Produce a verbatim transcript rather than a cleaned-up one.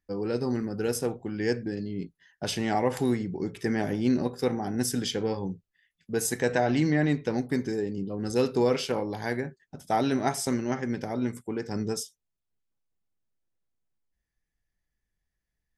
أولادهم المدرسة والكليات ب- يعني عشان يعرفوا يبقوا اجتماعيين أكتر مع الناس اللي شبههم. بس كتعليم يعني أنت ممكن ت... يعني لو نزلت ورشة ولا حاجة هتتعلم أحسن من واحد متعلم في كلية هندسة.